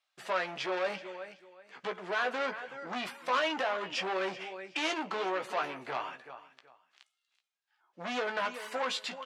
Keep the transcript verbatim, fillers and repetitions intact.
find joy, but rather we find our joy in glorifying God. We are not forced to